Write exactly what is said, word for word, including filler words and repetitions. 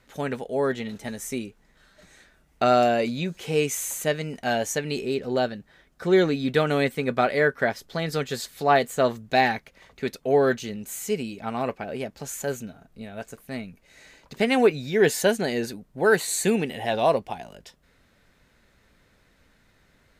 point of origin in Tennessee. Uh, U K seven uh seventy-eight eleven. Clearly, you don't know anything about aircrafts. Planes don't just fly itself back to its origin city on autopilot. Yeah, plus Cessna. You know, that's a thing. Depending on what year a Cessna is, we're assuming it has autopilot.